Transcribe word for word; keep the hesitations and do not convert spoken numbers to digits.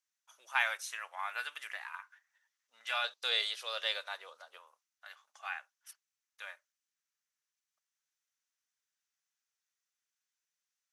胡亥和秦始皇，那这不就这样？你就要对一说到这个，那就那就那就很快了，对。